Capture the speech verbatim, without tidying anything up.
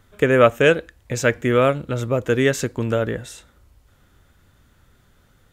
que debe hacer es activar las baterías secundarias.